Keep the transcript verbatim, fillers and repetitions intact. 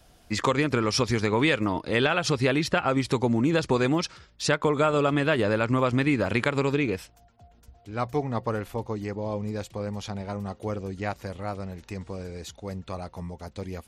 Discordia entre los socios de gobierno. El ala socialista ha visto como Unidas Podemos se ha colgado la medalla de las nuevas medidas. Ricardo Rodríguez. La pugna por el foco llevó a Unidas Podemos a negar un acuerdo ya cerrado en el tiempo de descuento a la convocatoria